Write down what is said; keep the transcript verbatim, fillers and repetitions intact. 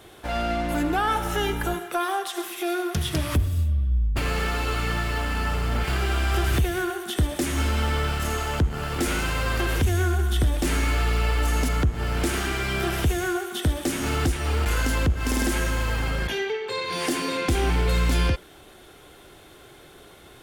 When I think about your future, the future, the future, the future.